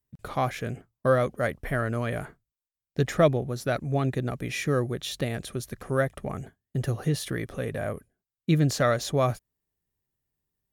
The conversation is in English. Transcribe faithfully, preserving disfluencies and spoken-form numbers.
caution, or outright paranoia. The trouble was that one could not be sure which stance was the correct one until history played out. Even Saraswati